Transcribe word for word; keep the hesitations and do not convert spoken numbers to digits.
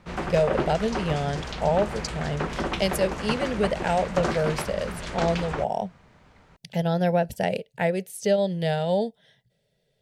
go above and beyond all the time. And so even without the verses on the wall and on their website, I would still know